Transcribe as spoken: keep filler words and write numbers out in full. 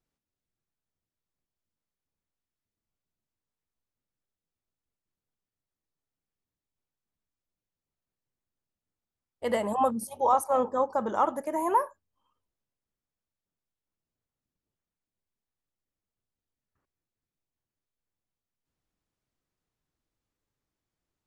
ايه ده؟ يعني هما بيسيبوا اصلا كوكب الارض كده هنا؟